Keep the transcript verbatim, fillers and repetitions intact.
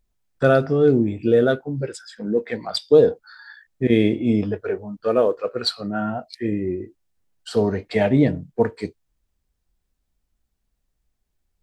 trato de huirle la conversación lo que más puedo. Eh, y le pregunto a la otra persona eh, sobre qué harían, porque